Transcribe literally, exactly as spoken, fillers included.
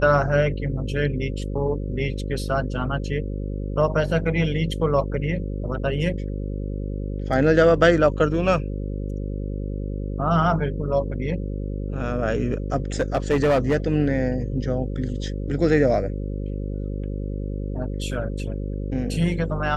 है कि मुझे लीच को लीच के साथ जाना चाहिए, तो आप ऐसा करिए, लीच को लॉक करिए। बताइए। फाइनल जवाब भाई, लॉक कर दूं ना? हाँ हाँ बिल्कुल लॉक करिए। हाँ भाई, अब से, अब सही जवाब दिया तुमने। जॉक लीच बिल्कुल सही जवाब है। अच्छा अच्छा हम्म ठीक है, तो मैं